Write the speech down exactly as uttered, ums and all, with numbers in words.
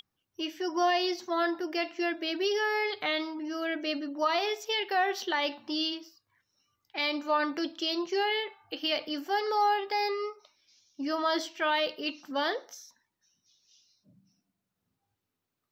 If you guys want to get your baby girl and your baby boy's haircuts like these and want to change your hair even more, then you must try it once.